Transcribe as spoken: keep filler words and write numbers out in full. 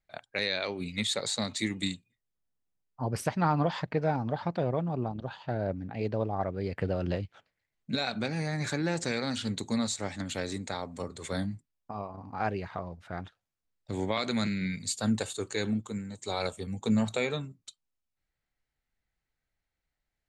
رايقة قوي، نفسي اصلا اطير بيه. اه بس احنا هنروحها كده، هنروحها طيران ولا هنروح آه، من اي دولة عربية كده ولا ايه؟ لا بلا يعني، خليها طيران عشان تكون اسرع، احنا مش عايزين تعب برضه، فاهم؟ اه اريح اه فعلا. طب وبعد ما نستمتع في تركيا ممكن نطلع على فين؟ ممكن نروح تايلاند.